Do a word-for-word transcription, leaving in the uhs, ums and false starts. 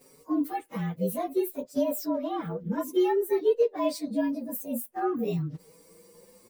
confortáveis. A vista aqui é surreal. Nós viemos ali debaixo de onde vocês estão vendo.